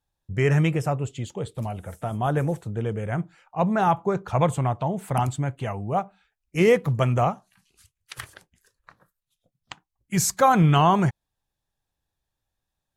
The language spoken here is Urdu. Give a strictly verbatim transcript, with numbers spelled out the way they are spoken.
بے رحمی کے ساتھ اس چیز کو استعمال کرتا ہے. مال مفت دل بے رحم. اب میں آپ کو ایک خبر سناتا ہوں فرانس میں کیا ہوا. ایک بندہ, اس کا نام ہے